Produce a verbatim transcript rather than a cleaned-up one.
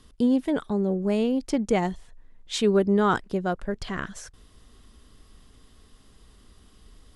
Even on the way to death, she would not give up her task.